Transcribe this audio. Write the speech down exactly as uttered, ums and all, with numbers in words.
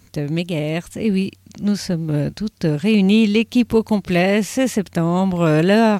mégahertz. Et oui, nous sommes toutes réunies, l'équipe au complet, c'est septembre, la